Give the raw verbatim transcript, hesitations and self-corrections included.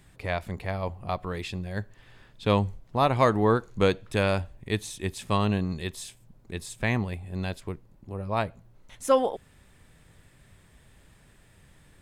calf and cow operation there. So a lot of hard work, but uh, it's it's fun and it's it's family, and that's what, what I like. So